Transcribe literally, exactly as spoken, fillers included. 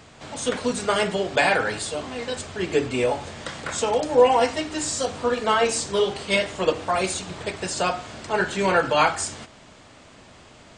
Also includes a nine volt battery, so hey, that's a pretty good deal. So overall, I think this is a pretty nice little kit for the price. You can pick this up under two hundred bucks.